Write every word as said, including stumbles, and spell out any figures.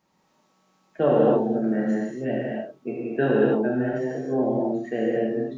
though a mess, well, if though a mess alone said